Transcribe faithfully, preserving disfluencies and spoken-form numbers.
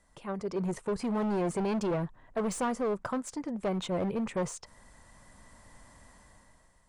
counted in his forty-one years in India, a recital of constant adventure and interest.